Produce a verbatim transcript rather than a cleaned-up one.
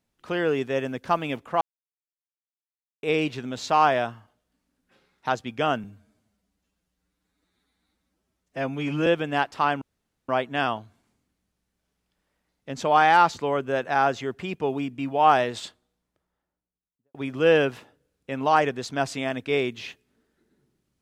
clearly that in the coming of Christ, the age of the Messiah has begun. And we live in that time right now. And so I ask, Lord, that as your people we be wise, we live in light of this Messianic age,